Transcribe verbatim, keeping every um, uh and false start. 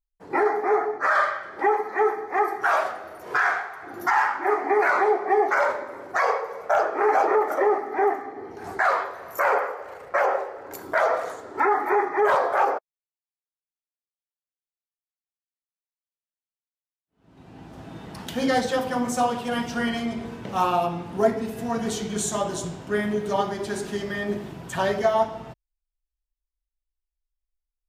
Hey guys, Jeff Gilman, Solid Canine Training. Um, right before this, you just saw this brand new dog that just came in, Tyga.